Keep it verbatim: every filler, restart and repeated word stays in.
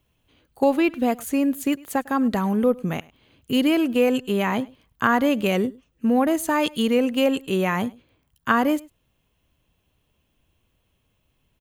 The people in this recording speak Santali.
ᱠᱳᱵᱷᱤᱰ ᱵᱷᱮᱠᱥᱤᱱ ᱥᱤᱫ ᱥᱟᱠᱟᱢ ᱰᱟᱣᱩᱱᱞᱳᱰ ᱢᱮ ᱤᱨᱟᱹᱞ ᱜᱮᱞ ᱮᱭᱟᱭ, ᱟᱨᱮᱜᱮᱞ, ᱢᱚᱲᱮᱥᱟᱭ ᱤᱨᱟᱹᱞ ᱜᱮᱞ ᱮᱭᱟᱭ, ᱟᱨᱮ